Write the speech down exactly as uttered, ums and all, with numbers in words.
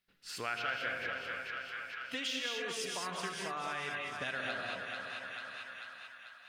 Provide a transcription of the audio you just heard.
Slash F M. This show is sponsored by BetterHelp.